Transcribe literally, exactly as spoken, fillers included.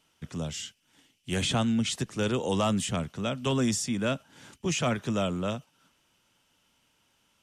şarkılar, yaşanmışlıkları olan şarkılar. Dolayısıyla bu şarkılarla